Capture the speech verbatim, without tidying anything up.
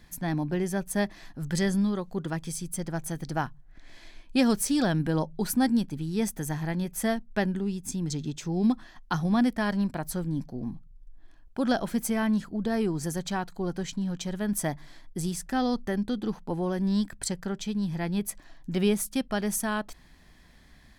mobilizace v březnu roku dva tisíce dvacet dva. Jeho cílem bylo usnadnit výjezd za hranice pendlujícím řidičům a humanitárním pracovníkům. Podle oficiálních údajů ze začátku letošního července získalo tento druh povolení k překročení hranic dvě stě padesát